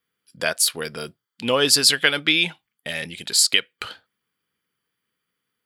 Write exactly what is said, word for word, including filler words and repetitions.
that's where the noises are going to be, and you can just skip.